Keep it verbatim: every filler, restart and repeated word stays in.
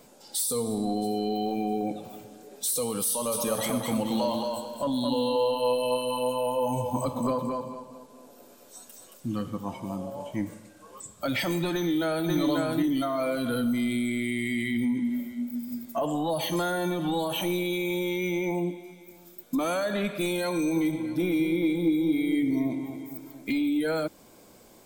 استووا استووا للصلاة يرحمكم الله. الله أكبر. بسم الله الرحمن الرحيم. الحمد لله رب العالمين الرحمن الرحيم مالك يوم الدين إياك